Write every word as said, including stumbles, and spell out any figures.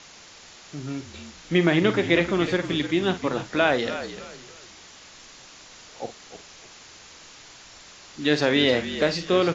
Uh-huh. Me imagino que querés conocer Filipinas por las playas. Yo sabía, casi todos los